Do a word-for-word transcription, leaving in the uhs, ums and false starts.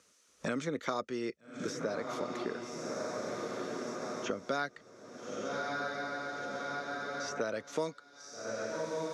And I'm just going to copy the static funk here. Jump back. Static funk.